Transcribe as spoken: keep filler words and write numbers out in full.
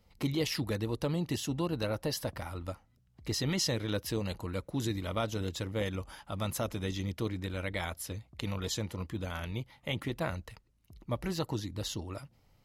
che gli asciuga devotamente il sudore dalla testa calva, che se messa in relazione con le accuse di lavaggio del cervello avanzate dai genitori delle ragazze, che non le sentono più da anni, è inquietante, ma presa così da sola